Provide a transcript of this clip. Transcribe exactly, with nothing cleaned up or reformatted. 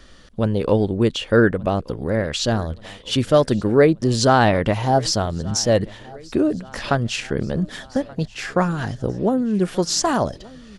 When the old witch heard about the rare salad, she felt a great desire to have some, and said, "Good countryman, let me try the wonderful salad."